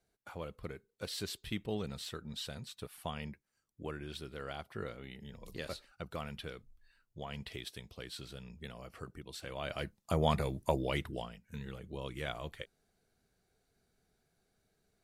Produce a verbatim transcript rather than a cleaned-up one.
how would I put it, assist people in a certain sense to find what it is that they're after. I mean, you know, yes. I've gone into wine tasting places and, you know, I've heard people say, well, I, I, I want a, a white wine. And you're like, well, yeah, okay.